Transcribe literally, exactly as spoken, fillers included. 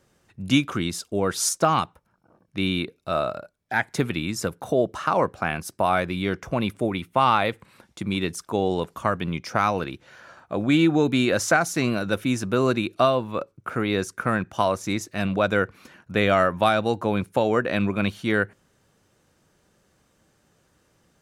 decrease or stop the uh, activities of coal power plants by the year twenty forty-five to meet its goal of carbon neutrality. Uh, we will be assessing the feasibility of Korea's current policies and whether they are viable going forward, and we're going to hear